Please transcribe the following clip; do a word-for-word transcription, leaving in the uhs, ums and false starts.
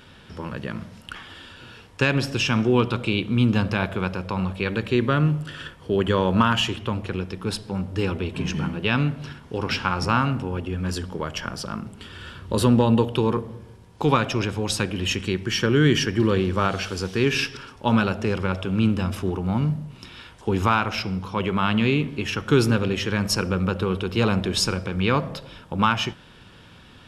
legyen. Természetesen volt, aki mindent elkövetett annak érdekében, hogy a másik tankerületi központ Délbékésben legyen, Orosházán vagy Mezőkovácsházán. Azonban dr. Kovács József országgyűlési képviselő és a gyulai városvezetés amellett érveltünk minden fórumon, hogy városunk hagyományai és a köznevelési rendszerben betöltött jelentős szerepe miatt a másik